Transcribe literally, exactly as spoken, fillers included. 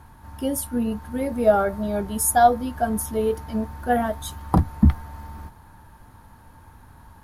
Kisri Graveyard near the Saudi Consulate in Karachi.